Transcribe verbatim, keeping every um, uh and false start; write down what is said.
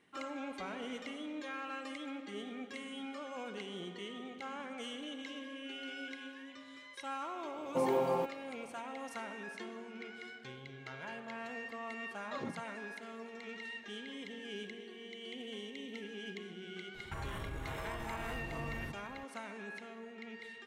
Không phải tiếng ga là linh tiếng tiếng ô lì tiếng tang ý. Sao sang sao sang sông tình bằng ai mang con sao sang sông ý. Tình bằng ai mang con sao sang sông.